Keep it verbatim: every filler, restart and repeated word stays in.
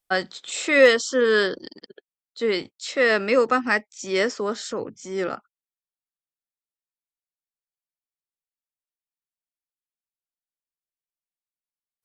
呃，却是，对，却没有办法解锁手机了。